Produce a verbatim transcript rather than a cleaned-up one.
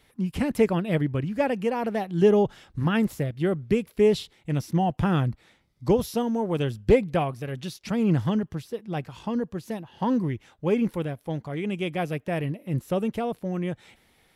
You can't take on everybody. You got to get out of that little mindset. You're a big fish in a small pond. Go somewhere where there's big dogs that are just training one hundred percent, like one hundred percent hungry, waiting for that phone call. You're going to get guys like that in, in Southern California.